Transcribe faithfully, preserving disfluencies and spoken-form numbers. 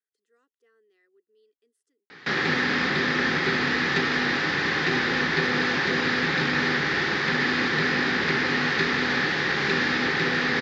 To drop down there would mean instant...